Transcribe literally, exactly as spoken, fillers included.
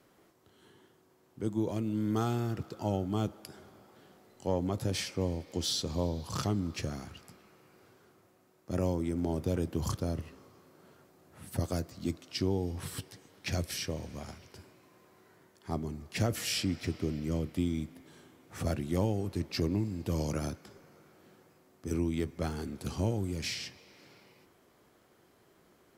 بگو آن مرد آمد قامتش را قصه ها خم کرد، برای مادر دختر فقط یک جفت کفش آورد. همان کفشی که دنیا دید فریاد جنون دارد، به روی بندهایش